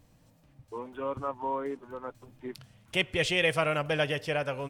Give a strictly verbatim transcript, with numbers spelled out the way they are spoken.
Buongiorno a voi, buongiorno a tutti. Che piacere fare una bella chiacchierata con